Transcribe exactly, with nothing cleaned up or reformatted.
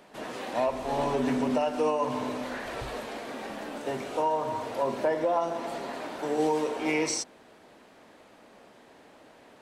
Apo Diputado Hector Ortega, who is